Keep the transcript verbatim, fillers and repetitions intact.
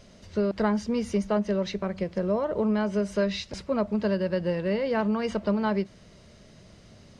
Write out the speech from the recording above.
transmis instanțelor și parchetelor, urmează să-și spună punctele de vedere, iar noi săptămâna viitoare